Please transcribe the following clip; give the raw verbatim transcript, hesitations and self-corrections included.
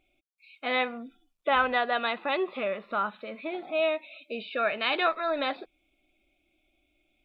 And I've found out that my friend's hair is soft and his hair is short, and I don't really mess with